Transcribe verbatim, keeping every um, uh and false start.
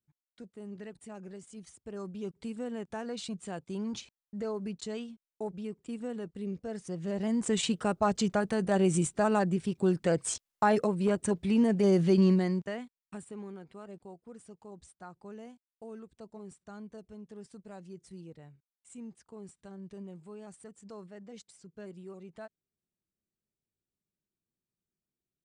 Tu te îndrepți agresiv spre obiectivele tale și îți atingi, de obicei, obiectivele prin perseverență și capacitatea de a rezista la dificultăți. Ai o viață plină de evenimente, asemănătoare cu o cursă cu obstacole, o luptă constantă pentru supraviețuire. Simți constant nevoia să-ți dovedești superioritatea.